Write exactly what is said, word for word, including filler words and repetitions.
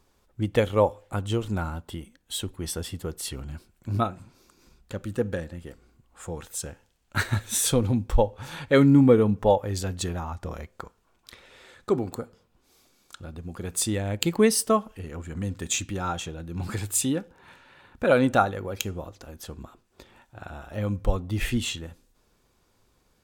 vi terrò aggiornati su questa situazione. Ma capite bene che forse sono un po', è un numero un po' esagerato, ecco. Comunque, la democrazia è anche questo, e ovviamente ci piace la democrazia, però in Italia qualche volta, insomma, uh, è un po' difficile